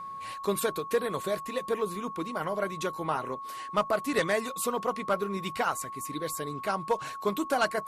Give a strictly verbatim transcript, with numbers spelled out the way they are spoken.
Consueto terreno fertile per lo sviluppo di manovra di Giacomarro, ma a partire meglio sono proprio i padroni di casa che si riversano in campo con tutta la cattiva